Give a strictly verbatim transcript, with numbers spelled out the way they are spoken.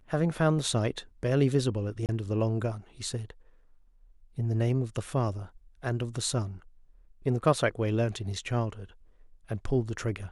Having found the sight, barely visible at the end of the long gun, he said, "In the name of the Father and of the Son," in the Cossack way learnt in his childhood, and pulled the trigger.